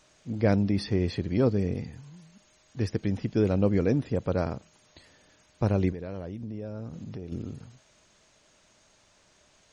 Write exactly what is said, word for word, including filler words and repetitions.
Gandhi se sirvió de, de este principio de la no violencia para, para liberar a la India del,